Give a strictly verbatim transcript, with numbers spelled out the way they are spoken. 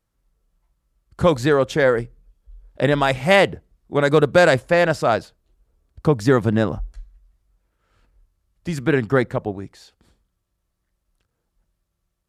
Coke Zero Cherry. And in my head, when I go to bed, I fantasize Coke Zero Vanilla. These have been a great couple weeks.